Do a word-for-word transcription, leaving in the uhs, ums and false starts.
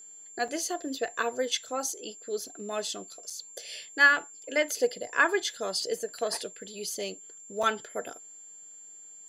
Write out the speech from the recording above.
Now this happens where average cost equals marginal cost. Now let's look at it. Average cost is the cost of producing one product.